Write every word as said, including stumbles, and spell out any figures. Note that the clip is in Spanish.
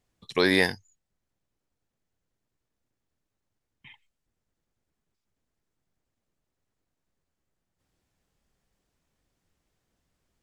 otro día.